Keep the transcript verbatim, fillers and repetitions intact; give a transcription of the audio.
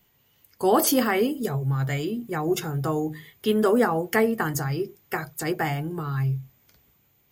嗰次喺油麻地有祥道見到有雞蛋仔格仔餅賣